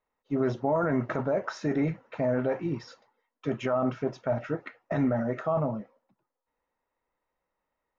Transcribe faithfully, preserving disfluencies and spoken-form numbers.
He was born in Quebec City, Canada East, to John Fitzpatrick and Mary Connolly.